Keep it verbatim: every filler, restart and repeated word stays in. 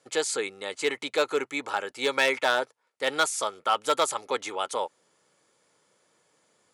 आमच्या सैन्याचेर टिका करपी भारतीय मेळटात तेन्ना संताप जाता सामको जिवाचो.